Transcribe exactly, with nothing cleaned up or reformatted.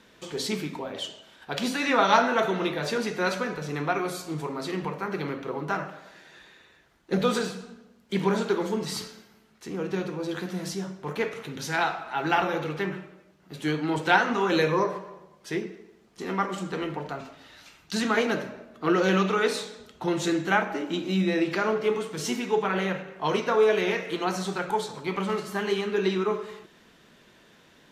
específico a eso. Aquí estoy divagando en la comunicación, si te das cuenta, sin embargo es información importante que me preguntaron. Entonces, y por eso te confundes. Sí, ahorita yo te puedo decir qué te decía. ¿Por qué? Porque empecé a hablar de otro tema. Estoy mostrando el error, ¿sí? Sin embargo es un tema importante. Entonces imagínate, el otro es concentrarte y, y dedicar un tiempo específico para leer. Ahorita voy a leer y no haces otra cosa, porque hay personas que están leyendo el libro